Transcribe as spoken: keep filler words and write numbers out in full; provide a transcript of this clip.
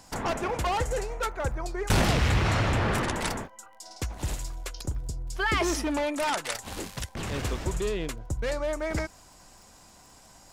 Ah, tem um bug ainda, cara. Tem um bem mais. Flash! Esse mangada. Eu tô com o B ainda. Vem, vem, vem, vem.